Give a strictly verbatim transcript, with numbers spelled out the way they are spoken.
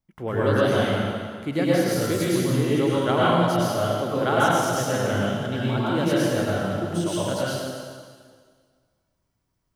व्हडलो जायना. कित्याक सरफेस म्हणजे जो ग्रावंड आसता, तो ग्रास आसता त्या घरांत आनी माती आसता त्या घरांत खूब सॉफ्ट आसता.